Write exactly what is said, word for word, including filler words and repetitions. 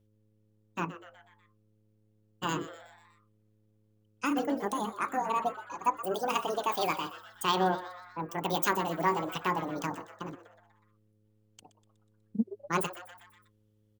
हाँ। हाँ। हाँ, बिल्कुल होता है। आपको अगर आप एक मतलब ज़िंदगी में हर तरीके का फ़ेज़ आता है, चाहे वो अ, थोड़ा कभी अच्छा होता है, कभी बुरा होता है, कभी खट्टा होता है, कभी मीठा होता है, है ना? मान सकते हैं।